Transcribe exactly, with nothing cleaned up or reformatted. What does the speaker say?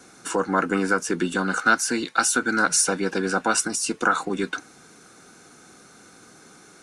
Реформа Организации Объединенных Наций, особенно Совета Безопасности, проходит.